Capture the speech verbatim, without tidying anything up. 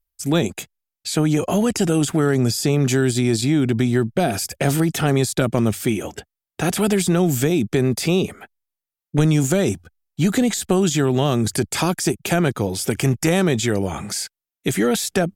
Link. So you owe it to those wearing the same jersey as you to be your best every time you step on the field. That's why there's no vape in team. When you vape, you can expose your lungs to toxic chemicals that can damage your lungs. If you're a step